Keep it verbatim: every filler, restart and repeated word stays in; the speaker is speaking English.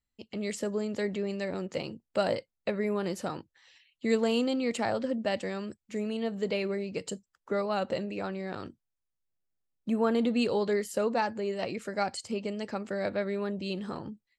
and your siblings are doing their own thing, but everyone is home. You're laying in your childhood bedroom, dreaming of the day where you get to grow up and be on your own. You wanted to be older so badly that you forgot to take in the comfort of everyone being home.